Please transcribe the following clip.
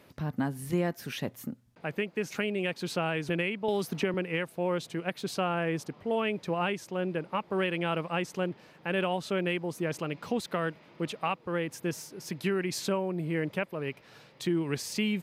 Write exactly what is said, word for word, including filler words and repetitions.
Partner sehr zu schätzen. I think this training exercise enables the German Air Force to exercise deploying to Iceland and operating out of Iceland, and it also enables the Icelandic Coast Guard, which operates this security zone here in Keflavik, to receive